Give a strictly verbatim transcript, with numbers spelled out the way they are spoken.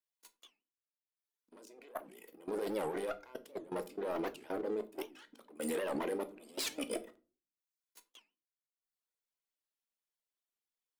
Mazingira ni mudhenya ulia ake ni matinda makihanda miti na kumenyelea marema tulinyesha.